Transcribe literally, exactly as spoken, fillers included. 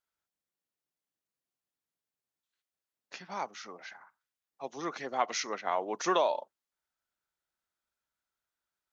K-pop 是个啥？哦，不是 K-pop 是个啥？我知道。